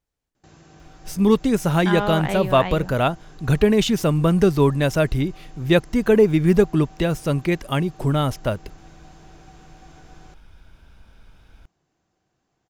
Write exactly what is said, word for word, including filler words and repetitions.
स्मृती सहाय्यकांचा वापर करा घटनेशी संबंध जोडण्यासाठी व्यक्तीकडे विविध क्लृप्त्या संकेत आणि खुणा असतात.